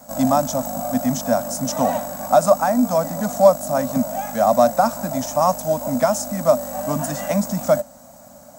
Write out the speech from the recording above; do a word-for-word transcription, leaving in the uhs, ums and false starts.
die Mannschaft mit dem stärksten Sturm. Also eindeutige Vorzeichen. Wer aber dachte, die schwarz-roten Gastgeber würden sich ängstlich vergeben,